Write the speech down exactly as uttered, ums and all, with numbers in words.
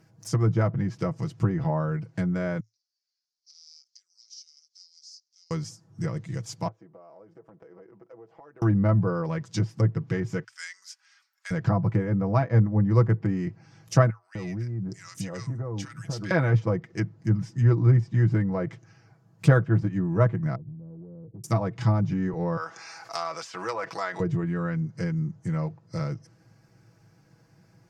some of the Japanese stuff was pretty hard. And then was, you know, like you got Spasiba, all these different things. Like, it was hard to remember, like just like the basic things, and it complicated. And the and when you look at the trying to read, read you know, if you, you, know, if you go try to Spanish, like it, it's, you're at least using like characters that you recognize. It's not like kanji or uh, the Cyrillic language when you're in, in you know, uh,